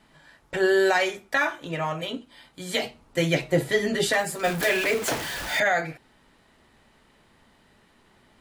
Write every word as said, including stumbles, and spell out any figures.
Pleita, ingen aning. Jätte, jättefin. Det känns som en väldigt hög